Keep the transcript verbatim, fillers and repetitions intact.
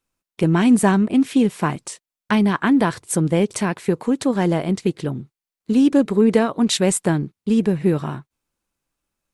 Gemeinsam in Vielfalt. Eine Andacht zum Welttag für kulturelle Entwicklung. Liebe Brüder und Schwestern, liebe Hörer.